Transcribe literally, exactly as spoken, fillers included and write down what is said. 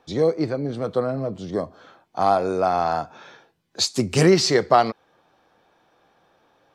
δυο ή θα μείνεις με τον ένα από τους δυο. Αλλά στην κρίση επάνω